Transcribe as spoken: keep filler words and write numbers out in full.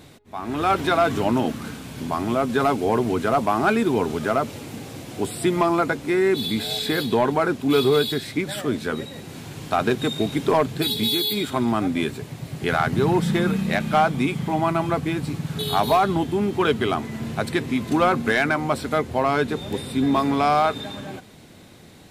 বাংলার যারা জনক, বাংলার যারা গর্ব, যারা বাঙালির গর্ব, যারা পশ্চিমবাংলাটাকে বিশ্বের দরবারে তুলে ধরেছে শীর্ষ হিসাবে, তাদেরকে প্রকৃত অর্থে বিজেপি সম্মান দিয়েছে। এর আগেও সে একাধিক প্রমাণ আমরা পেয়েছি, আবার নতুন করে পেলাম। আজকে ত্রিপুরার ব্র্যান্ড অ্যাম্বাসেডর করা হয়েছে পশ্চিমবাংলার